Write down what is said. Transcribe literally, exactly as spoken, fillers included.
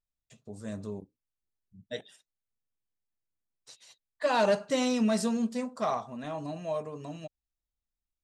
Tipo, vendo. Cara, tenho, mas eu não tenho carro, né? Eu não moro, não moro.